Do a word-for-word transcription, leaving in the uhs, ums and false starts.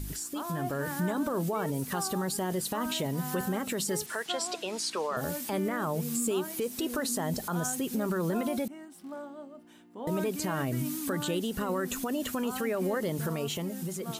Sleep Number, number one in customer satisfaction with mattresses purchased in-store. And now, save fifty percent on the Sleep Number limited limited time. For J D Power twenty twenty-three award information, visit